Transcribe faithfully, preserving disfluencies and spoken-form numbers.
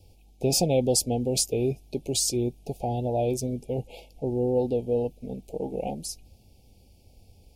This enables member states to proceed to finalizing their rural development programs.